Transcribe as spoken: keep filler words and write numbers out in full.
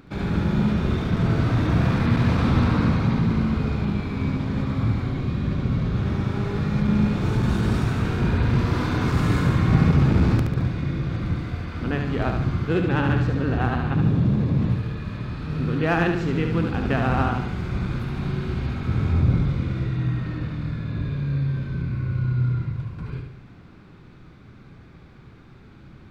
Ya, zona sebelah. Kemudian sini pun ada.